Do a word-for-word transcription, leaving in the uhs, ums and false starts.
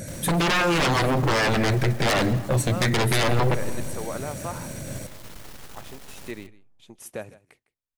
Sunduran يظهرون probablemente este año, así que creo que ya no. اللي تسوق لها صح عشان تشتري عشان تستهلك.